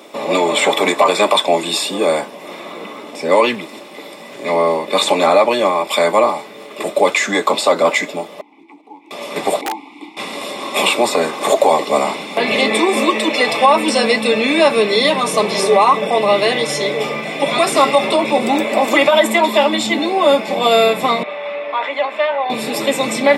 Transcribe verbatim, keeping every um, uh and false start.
Nous, surtout les Parisiens, parce qu'on vit ici, euh, c'est horrible. Et, euh, personne n'est à l'abri. Hein. Après, voilà. Pourquoi tuer comme ça gratuitement? Et pourquoi? Franchement, c'est pourquoi, voilà. Malgré tout, vous, toutes les trois, vous avez tenu à venir un samedi soir prendre un verre ici. Pourquoi c'est important pour vous? On voulait pas rester enfermés chez nous euh, pour, enfin, euh, à rien faire, on se serait senti mal.